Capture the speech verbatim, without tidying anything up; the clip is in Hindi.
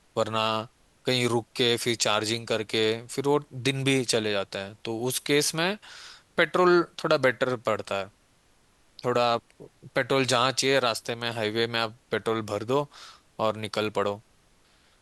वरना कहीं रुक के फिर चार्जिंग करके फिर वो दिन भी चले जाता है, तो उस केस में पेट्रोल थोड़ा बेटर पड़ता है। थोड़ा पेट्रोल जहाँ चाहिए रास्ते में, हाईवे में आप पेट्रोल भर दो और निकल पड़ो।